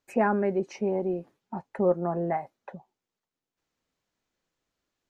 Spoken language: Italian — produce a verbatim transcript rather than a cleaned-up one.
Fiamme di ceri attorno al letto.